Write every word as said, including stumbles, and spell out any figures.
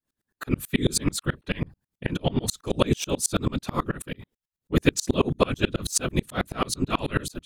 confusing scripting, and almost glacial cinematography. With its low budget of seventy-five thousand dollars, it